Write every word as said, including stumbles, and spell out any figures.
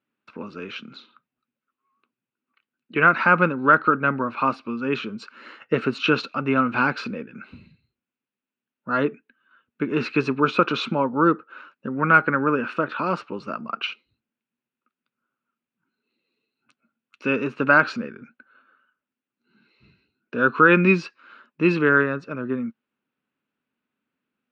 hospitalizations. You're not having the record number of hospitalizations if it's just the unvaccinated, right? Because if we're such a small group, then we're not going to really affect hospitals that much. It's the vaccinated. They're creating these these variants, and they're getting